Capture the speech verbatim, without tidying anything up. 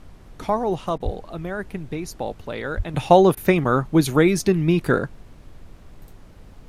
Carl Hubbell, American baseball player and Hall of Famer, was raised in Meeker.